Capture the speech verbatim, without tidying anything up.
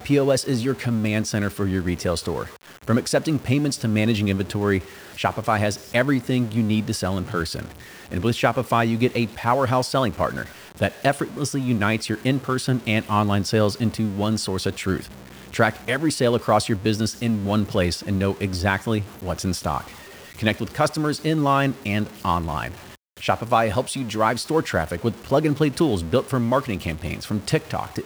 P O S is your command center for your retail store. From accepting payments to managing inventory, Shopify has everything you need to sell in person. And with Shopify, you get a powerhouse selling partner that effortlessly unites your in-person and online sales into one source of truth. Track every sale across your business in one place and know exactly what's in stock. Connect with customers in line and online. Shopify helps you drive store traffic with plug-and-play tools built for marketing campaigns from TikTok to